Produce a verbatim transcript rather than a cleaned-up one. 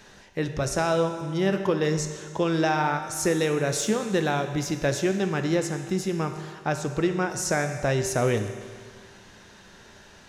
El pasado miércoles, con la celebración de la visitación de María Santísima a su prima Santa Isabel.